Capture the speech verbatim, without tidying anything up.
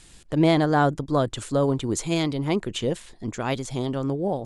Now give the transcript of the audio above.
The man allowed the blood to flow into his hand and handkerchief and dried his hand on the wall.